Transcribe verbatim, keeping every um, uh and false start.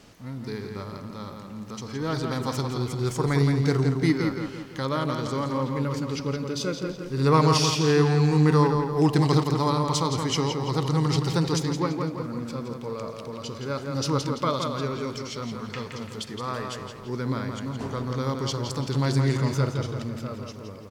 de, da, da, da sociedade, se ven facendo de, de forma ininterrumpida cada ano desde o ano mil novecentos corenta e sete. Levamos eh, un número, o último concerto do ano pasado fixo o concerto número setecentos cincuenta, organizado pola, pola sociedade nas súas tempadas, a maiores de outros que se han organizado en festivais ou demais, no? O cal nos leva pois, a bastantes máis de mil concertos organizados pola